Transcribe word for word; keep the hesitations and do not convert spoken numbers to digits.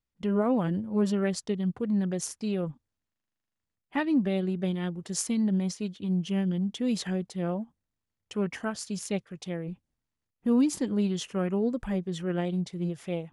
de Rohan was arrested and put in the Bastille. Having barely been able to send a message in German to his hotel to a trusty secretary, who instantly destroyed all the papers relating to the affair.